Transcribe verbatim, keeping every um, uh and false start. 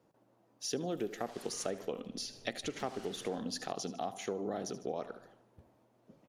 Similar to tropical cyclones, extratropical storms cause an offshore rise of water.